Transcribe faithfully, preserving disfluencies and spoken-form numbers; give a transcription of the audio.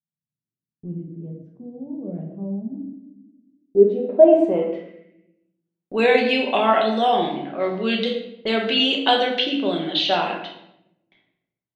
Would it be at school or at home? Would you place it where you are alone, or would there be other people in the shot?